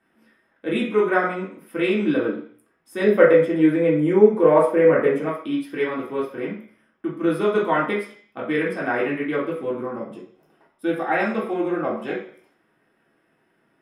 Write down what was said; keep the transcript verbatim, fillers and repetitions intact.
Reprogramming frame level self-attention using a new cross-frame attention of each frame on the first frame to preserve the context, appearance and identity of the foreground object. So if I am the foreground object,